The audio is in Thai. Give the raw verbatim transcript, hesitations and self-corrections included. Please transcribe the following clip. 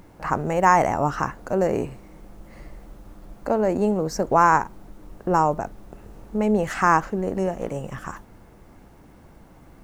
ทำไม่ได้แล้วอะค่ะก็เลยก็เลยยิ่งรู้สึกว่าเราแบบไม่มีค่าขึ้นเรื่อยๆอะไรอย่างเงี้ยค่ะ